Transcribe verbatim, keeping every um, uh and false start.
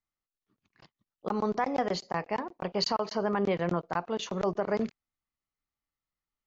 La muntanya destaca perquè s'alça de manera notable sobre el terreny.